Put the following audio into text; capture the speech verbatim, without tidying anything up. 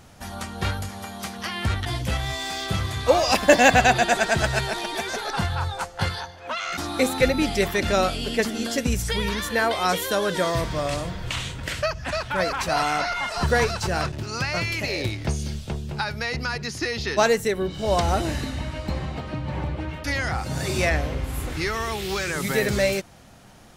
Oh! It's gonna be difficult because each of these queens now are so adorable. Great job. Great job. Okay. Ladies, I've made my decision. What is it, RuPaul? Vera. Yes. You're a winner, you baby. You did amazing.